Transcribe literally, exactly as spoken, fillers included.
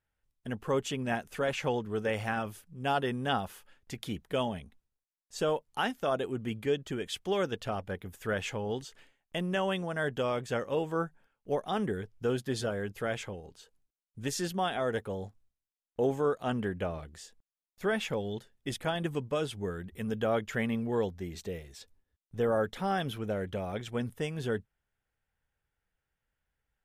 and approaching that threshold where they have not enough to keep going. So I thought it would be good to explore the topic of thresholds and knowing when our dogs are over or under those desired thresholds. This is my article, Over-Under Dogs. Threshold is kind of a buzzword in the dog training world these days. There are times with our dogs when things are